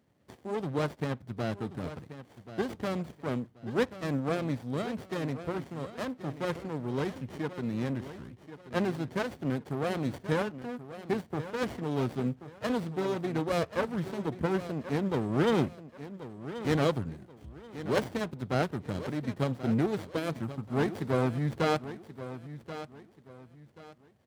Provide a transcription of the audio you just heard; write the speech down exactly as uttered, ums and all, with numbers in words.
for the West Tampa Tobacco Company. This comes from Rick and Rami's long-standing personal and professional relationship in the industry, and is a testament to Rami's character, his professionalism, and his ability to wow every single person in the room. In other news, West Tampa Tobacco Company becomes the newest sponsor for Great Cigars Used Operating.